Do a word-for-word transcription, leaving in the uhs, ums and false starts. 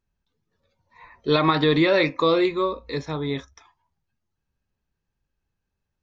La mayoría del código es abierto.